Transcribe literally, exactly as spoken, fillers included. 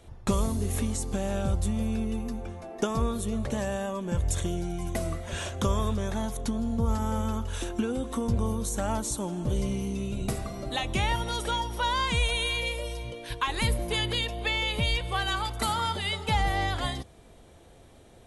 Comme des fils perdus dans une terre meurtrie, comme un rêve tout noir, le Congo s'assombrit. La guerre nous envahit à l'est du pays, voilà encore une guerre.